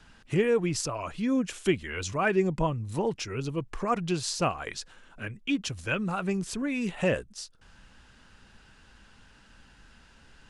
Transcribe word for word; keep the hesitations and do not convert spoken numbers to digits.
Here we saw huge figures riding upon vultures of a prodigious size, and each of them having three heads.